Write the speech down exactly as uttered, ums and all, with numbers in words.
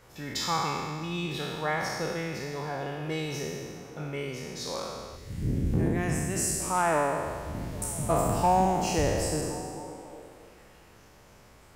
through topping leaves or grass clippings, and you'll have an amazing, amazing soil. Now guys, this pile of palm chips is